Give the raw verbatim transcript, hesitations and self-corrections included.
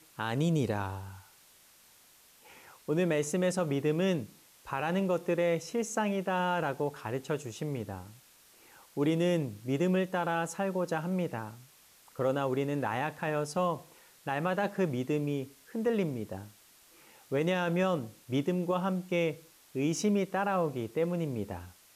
아니니라. 오늘 말씀에서 믿음은 바라는 것들의 실상이다 라고 가르쳐 주십니다. 우리는 믿음을 따라 살고자 합니다. 그러나 우리는 나약하여서 날마다 그 믿음이 흔들립니다. 왜냐하면 믿음과 함께 의심이 따라오기 때문입니다.